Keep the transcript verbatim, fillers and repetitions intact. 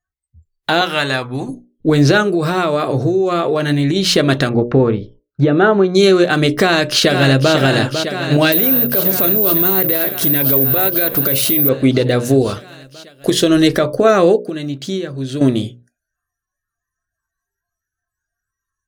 aghlabu, wenzangu hawa huwa wananilisha matango pori. Jamaa mwenyewe amekaa kishagalabaghala. Mwalimu kafafanua mada kinagaubaga tukashindwa kuidadavua. Kusononeka kwao kunanitia huzuni.